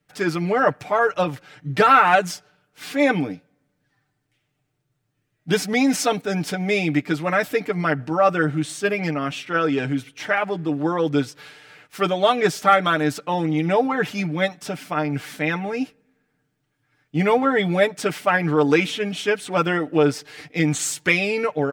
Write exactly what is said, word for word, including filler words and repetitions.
baptism, we're a part of God's family. This means something to me because when I think of my brother who's sitting in Australia, who's traveled the world as, for the longest time on his own, you know where he went to find family? You know where he went to find relationships, whether it was in Spain or